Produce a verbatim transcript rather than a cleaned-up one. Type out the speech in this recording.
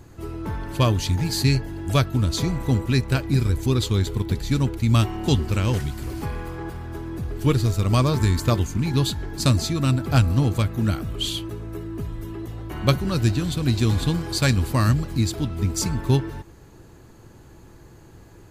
Fauci dice, vacunación completa y refuerzo es protección óptima contra Omicron. Fuerzas Armadas de Estados Unidos sancionan a no vacunados. Vacunas de Johnson y Johnson, Sinopharm y Sputnik cinco